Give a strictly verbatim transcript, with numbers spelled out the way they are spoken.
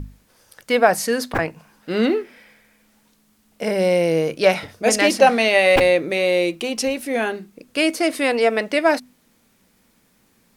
det var et sidespring. Mm. Øh, ja. Hvad skete altså, der med, med G T-fyren? G T-fyren, jamen det var